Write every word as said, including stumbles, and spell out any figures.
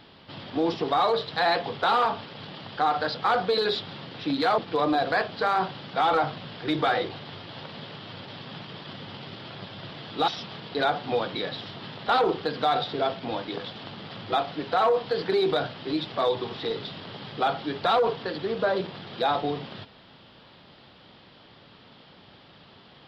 Mūsu valsts ēku tā, kā tas atbilst šī jau tomēr vecā kara gribai. Latvijas ir atmodies, tautas gars ir atmodies, Latviju tautas griba ir izpaudusies, Latviju tautas gribai jābūt